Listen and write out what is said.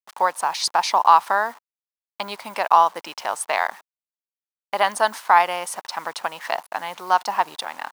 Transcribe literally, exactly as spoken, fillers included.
forward slash special offer, and you can get all the details there. It ends on Friday, September twenty-fifth, and I'd love to have you join us.